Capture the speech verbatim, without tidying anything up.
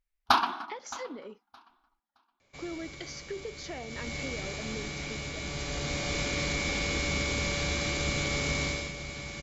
Ers hynny, gwylwyd ysbryd y trên angheuol yn mynd heibio.